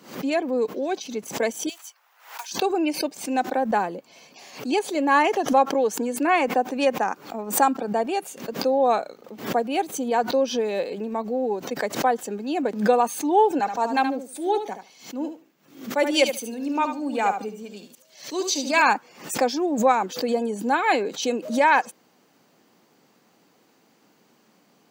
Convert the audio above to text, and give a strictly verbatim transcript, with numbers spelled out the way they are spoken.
в первую очередь спросить, а что вы мне, собственно, продали? Если на этот вопрос не знает ответа сам продавец, то, поверьте, я тоже не могу тыкать пальцем в небо голословно по одному фото. Ну, поверьте, ну не могу я определить. Лучше я скажу вам, что я не знаю, чем я